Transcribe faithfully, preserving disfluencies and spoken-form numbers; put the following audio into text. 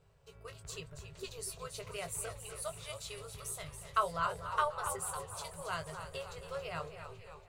e Curitiba, que discute a criação e os objetivos do Censo. Ao lado, há uma seção titulada Editorial.